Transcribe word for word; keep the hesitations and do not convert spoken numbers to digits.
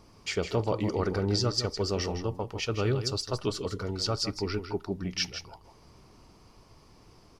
światowa i organizacja pozarządowa posiadająca status organizacji pożytku publicznego.